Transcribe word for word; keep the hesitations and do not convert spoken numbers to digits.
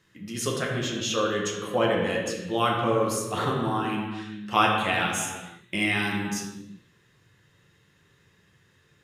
Diesel Technician Shortage quite a bit, blog posts, online, podcasts, and